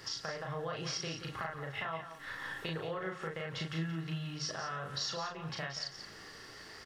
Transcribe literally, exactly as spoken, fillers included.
by the Hawaii State Department of Health in order for them to do these uh, swabbing tests